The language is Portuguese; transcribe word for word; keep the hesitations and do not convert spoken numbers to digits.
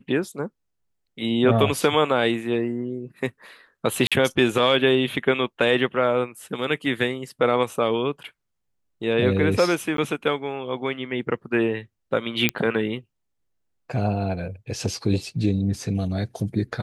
dias, né? E eu tô nos Nossa. semanais, e aí assisti um episódio, aí fica no tédio pra semana que vem esperar lançar outro. E aí eu queria É, saber se você tem algum, algum anime aí pra poder tá me indicando aí. cara, essas coisas de anime semanal é complicado.